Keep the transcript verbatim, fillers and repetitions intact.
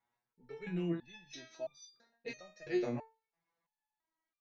Bruno l'Île-de-France est enterré dans